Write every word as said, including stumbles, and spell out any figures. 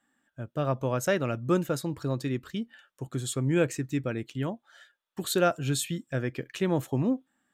euh, par rapport à ça et dans la bonne façon de présenter les prix pour que ce soit mieux accepté par les clients. Pour cela, je suis avec Clément Fromont.